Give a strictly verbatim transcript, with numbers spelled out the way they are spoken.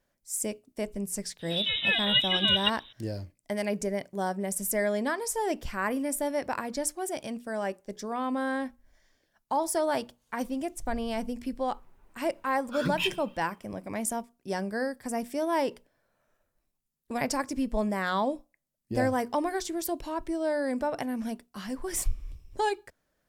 sixth, fifth and sixth grade. I kind of fell into that. Yeah. And then I didn't love necessarily, not necessarily the cattiness of it, but I just wasn't in for like the drama. Also, like, I think it's funny. I think people, I, I would love to go back and look at myself younger because I feel like when I talk to people now, yeah. they're like, oh my gosh, you were so popular. And, blah, blah. And I'm like, I was like